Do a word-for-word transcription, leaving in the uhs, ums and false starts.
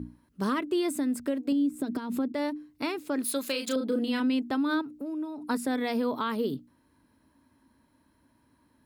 भारतीय संस्कृति, सक़ाफ़त ऐं फ़लसफ़े जो दुनिया में तमामु ऊनो असरु रहियो आहे।